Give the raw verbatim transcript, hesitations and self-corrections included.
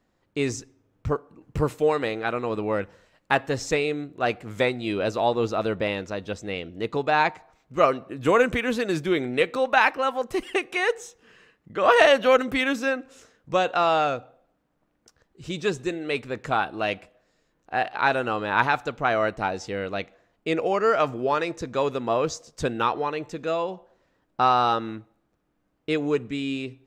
is per- performing, I don't know the word, at the same like venue as all those other bands I just named. Nickelback. Bro, Jordan Peterson is doing Nickelback level tickets? Go ahead, Jordan Peterson. But uh, he just didn't make the cut. Like, I, I don't know, man. I have to prioritize here. Like, in order of wanting to go the most to not wanting to go, um, it would be